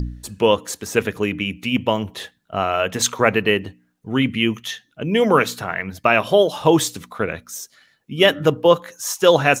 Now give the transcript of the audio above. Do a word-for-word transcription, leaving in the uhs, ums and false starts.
this book specifically be debunked, uh, discredited, rebuked uh, numerous times by a whole host of critics. Yet the book still has